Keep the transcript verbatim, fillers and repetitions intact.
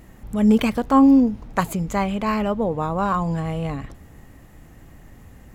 วันนี้แกก็ต้องตัดสินใจให้ได้แล้วบอกว่าว่าเอาไงอ่ะ